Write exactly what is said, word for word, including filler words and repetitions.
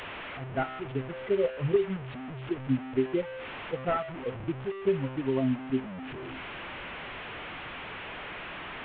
Dáky vždycky ohledně v světě pochází od vysoce motivovaných lidí.